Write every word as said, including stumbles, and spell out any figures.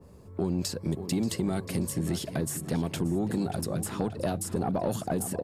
Und mit dem Thema kennt sie sich als Dermatologin, also als Hautärztin, aber auch als